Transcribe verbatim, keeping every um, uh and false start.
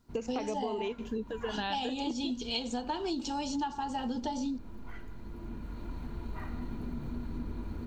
Você paga é. boleto sem fazer nada. É, e a gente, exatamente, hoje na fase adulta a gente